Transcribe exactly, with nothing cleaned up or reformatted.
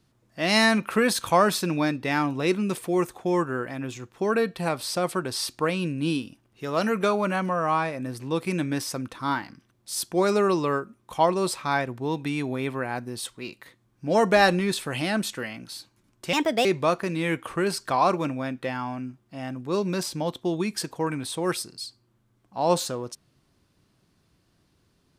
And Chris Carson went down late in the fourth quarter and is reported to have suffered a sprained knee. He'll undergo an M R I and is looking to miss some time. Spoiler alert, Carlos Hyde will be a waiver ad this week. More bad news for hamstrings. Tampa Bay Buccaneer Chris Godwin went down and will miss multiple weeks according to sources. Also, it's